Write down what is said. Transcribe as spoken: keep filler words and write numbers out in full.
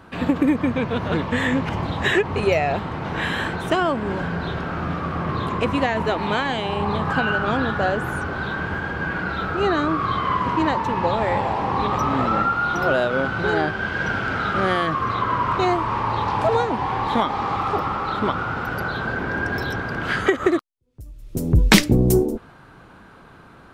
Yeah. So, if you guys don't mind coming along with us, you know, if you're not too bored, you know, whatever. Whatever. Yeah. Yeah. Yeah. Come on. Come on. Come on.